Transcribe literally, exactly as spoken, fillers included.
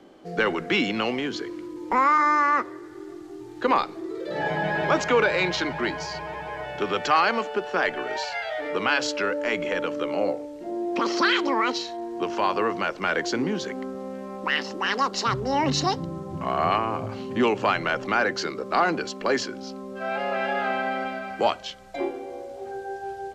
there would be no music. Come on, let's go to ancient Greece, to the time of Pythagoras, the master egghead of them all. Pythagoras? The father of mathematics and music. Mathematics and music? Ah, you'll find mathematics in the darndest places. Watch.